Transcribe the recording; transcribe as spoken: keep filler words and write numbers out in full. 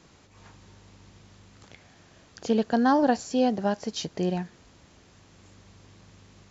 телеканал россия двадцать четыре